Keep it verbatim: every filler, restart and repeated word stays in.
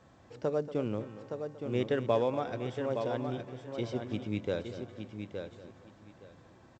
থাকার জন্য মেয়েটার বাবা মা এক সময় চাননি যে সে পৃথিবীতে আসে পৃথিবীতে আসে